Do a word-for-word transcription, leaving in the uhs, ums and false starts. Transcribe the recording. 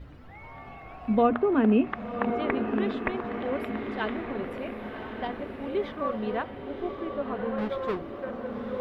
বর্তমানে যে refreshment course চালু হয়েছে তাতে পুলিশ কর্মীরা উপকৃত হবে নিশ্চয়ই।